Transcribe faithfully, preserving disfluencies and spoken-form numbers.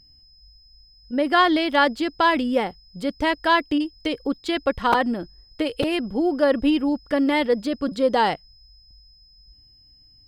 मेघालय राज्य प्हाड़ी ऐ जित्थै घाटी ते उच्चे पठार न, ते एह् भूगर्भी रूप कन्नै रज्जे पुज्जे दा ऐ।